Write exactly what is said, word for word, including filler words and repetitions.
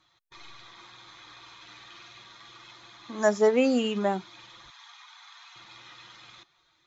Назови имя.